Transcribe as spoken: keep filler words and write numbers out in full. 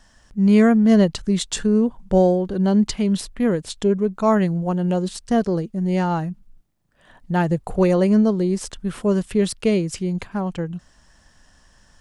Near a minute these two bold and untamed spirits stood regarding one another steadily in the eye, neither quailing in the least before the fierce gaze he encountered.